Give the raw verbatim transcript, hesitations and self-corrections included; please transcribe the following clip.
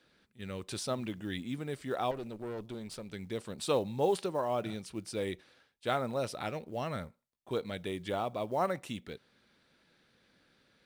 you know, to some degree, even if you're out in the world doing something different. So most of our audience would say, John and Les, I don't want to quit my day job. I want to keep it.